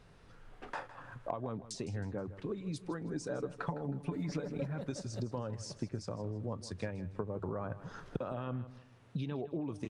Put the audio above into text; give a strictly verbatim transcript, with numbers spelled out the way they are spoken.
I won't sit here and go, please bring this out of Kong, please let me have this as a device, because I'll once again provoke a riot. But, um, you know what, all of